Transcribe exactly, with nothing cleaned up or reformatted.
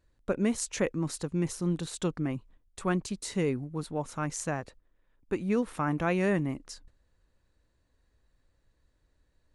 But Miss Tripp must have misunderstood me. Twenty-two was what I said. But you'll find I earn it.